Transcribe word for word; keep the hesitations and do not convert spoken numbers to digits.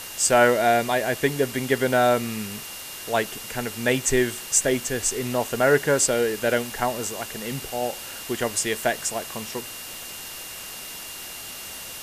So um, I, I think they've been given um, like kind of native status in North America, so they don't count as like an import, which obviously affects like construct